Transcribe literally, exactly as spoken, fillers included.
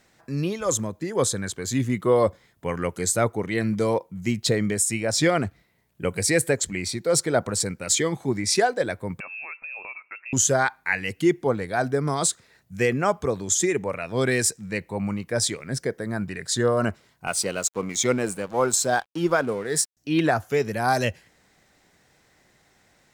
ni los motivos en específico por lo que está ocurriendo dicha investigación. Lo que sí está explícito es que la presentación judicial de la compañía acusa al equipo legal de Musk de no producir borradores de comunicaciones que tengan dirección hacia las comisiones de bolsa y valores y la federal